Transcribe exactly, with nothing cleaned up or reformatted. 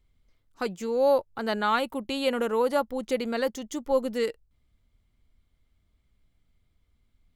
ஐயோ, அந்த நாய்க்குட்டி என்னோட ரோஜா பூச்செடி மேல சுச்சு போகுது.